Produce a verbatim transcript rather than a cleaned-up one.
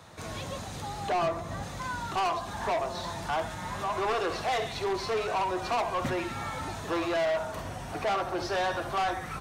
Down past Promise, and you're with us. Hence, you'll see on the top of the the, uh, the calipers there the flag